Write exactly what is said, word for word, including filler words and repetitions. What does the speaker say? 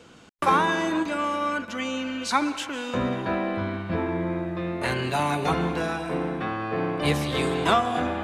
Find your dreams come true. And I wonder if you know